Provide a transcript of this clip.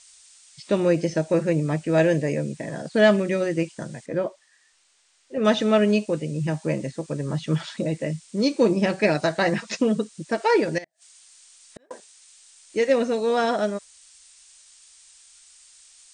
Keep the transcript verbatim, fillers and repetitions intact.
人もいてさ、こういう風に薪割るんだよ、みたいな。それは無料でできたんだけど。で、マシュマロにこでにひゃくえんで、そこでマシュマロ焼いたり。にこにひゃくえんは高いなと思って。高いよね。いや、でもそこは、あの、